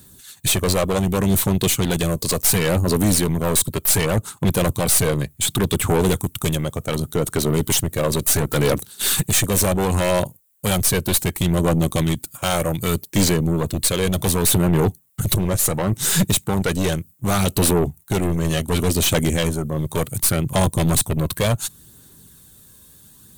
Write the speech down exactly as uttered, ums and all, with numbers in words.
És igazából ami baromi fontos, hogy legyen ott az a cél, az a vízió, meg ahhoz kötött cél, amit el akarsz élni. És ha tudod, hogy hol vagy, akkor könnyen meghatározod a következő lépés, mi kell az a célt elérni. És igazából, ha olyan célt tűztél ki magadnak, amit három, öt, tíz év múlva tudsz elérni, az valószínűleg nem jó, túl messze van, és pont egy ilyen változó körülmények vagy gazdasági helyzetben, amikor egyszerűen alkalmazkodnod kell,